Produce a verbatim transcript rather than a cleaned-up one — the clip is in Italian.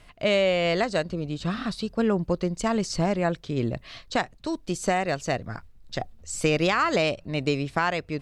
e la gente mi dice ah sì, quello è un potenziale serial killer. Cioè tutti serial serial ma cioè seriale ne devi fare più